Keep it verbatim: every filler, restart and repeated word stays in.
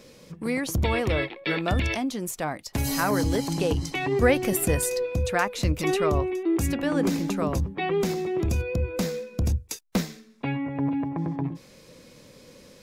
rear spoiler, remote engine start, power lift gate, brake assist, traction control, stability control.